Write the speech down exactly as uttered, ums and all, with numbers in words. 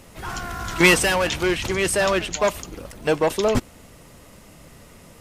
Give me a sandwich, Boosh. Give me a sandwich. Buff. No buffalo.